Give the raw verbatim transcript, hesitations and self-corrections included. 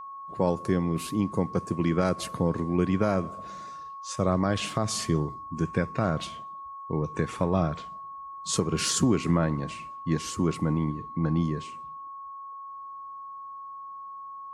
no qual temos incompatibilidades com regularidade, será mais fácil detectar ou até falar sobre as suas manhas e as suas manias.